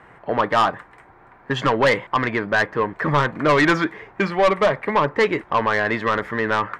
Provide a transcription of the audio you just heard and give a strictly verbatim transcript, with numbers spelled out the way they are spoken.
Oh my god. There's no way. I'm gonna give it back to him. Come on. No, he doesn't he doesn't want it back. Come on, take it. Oh my god, he's running for me now.